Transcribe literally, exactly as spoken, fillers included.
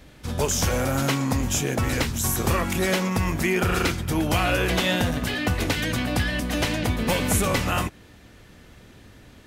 Poszerzam ciebie wzrokiem wirtualnie. Po co nam